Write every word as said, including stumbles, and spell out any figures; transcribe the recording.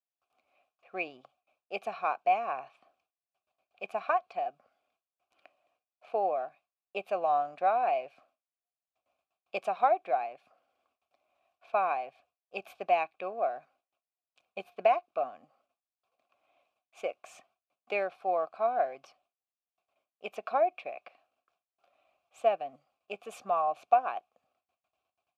Three, it's a hot bath. It's a hot tub. Four, it's a long drive. It's a hard drive. Five, it's the back door. It's the backbone. Six, there are four cards. It's a card trick. Seven, it's a small spot.